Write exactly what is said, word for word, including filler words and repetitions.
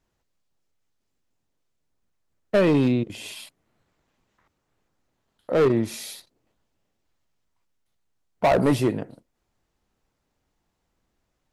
Eis, eis, pá, imagina,